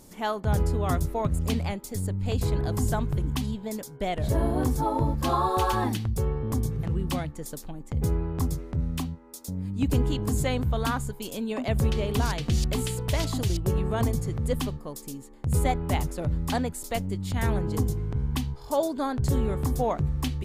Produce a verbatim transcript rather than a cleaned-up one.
held onto our forks in anticipation of something even better. Just hold on. And we weren't disappointed. You can keep the same philosophy in your everyday life, especially when you run into difficulties, setbacks, or unexpected challenges. Hold on to your fork.